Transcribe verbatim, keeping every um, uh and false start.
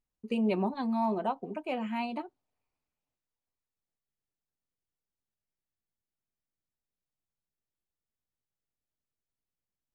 Tiên nhiều món ăn ngon ở đó cũng rất là hay đó.